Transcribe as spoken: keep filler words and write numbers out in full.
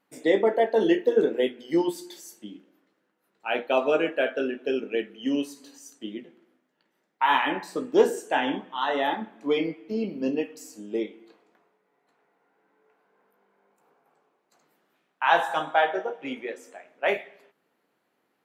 day, but at a little reduced speed. I cover it at a little reduced speed. And so this time I am twenty minutes late as compared to the previous time, right?